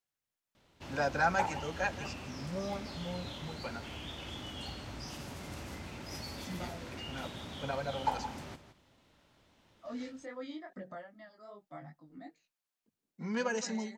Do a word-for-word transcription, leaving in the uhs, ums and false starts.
La trama que toca es muy, muy, muy buena. Una, una buena recomendación. Oye, José, voy a ir a prepararme algo para comer. Me parece muy